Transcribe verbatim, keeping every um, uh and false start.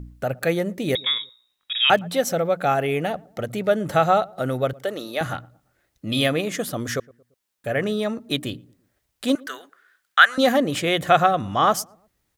तर्कयन्ति यत् राज्यसर्वकारेण प्रतिबन्धः अनुवर्तनीयः, नियमेषु संशोधनं करणीयम् इति, किन्तु अन्यः निषेधः मास्तु